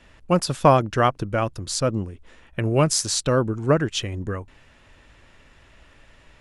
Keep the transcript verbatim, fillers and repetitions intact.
Once a fog dropped about them suddenly, and once the starboard rudder chain broke.